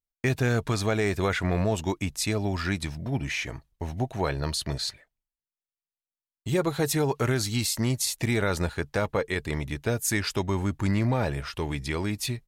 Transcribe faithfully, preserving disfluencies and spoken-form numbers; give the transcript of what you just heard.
Это позволяет вашему мозгу и телу жить в будущем, в буквальном смысле. Я бы хотел разъяснить три разных этапа этой медитации, чтобы вы понимали, что вы делаете